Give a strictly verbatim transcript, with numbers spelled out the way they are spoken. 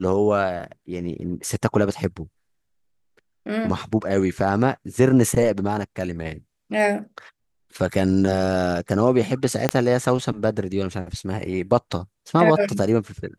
اللي هو يعني الستات كلها بتحبه، امم. ومحبوب قوي، فاهمه؟ زر نساء بمعنى الكلمه يعني. اه. فكان آه، كان هو بيحب ساعتها اللي هي سوسن بدر دي، ولا مش عارف اسمها ايه، بطه، اسمها اه. بطه تقريبا في الفيلم.